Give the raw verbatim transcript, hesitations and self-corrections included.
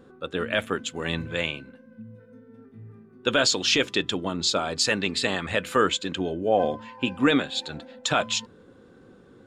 but their efforts were in vain. The vessel shifted to one side, sending Sam headfirst into a wall. He grimaced and touched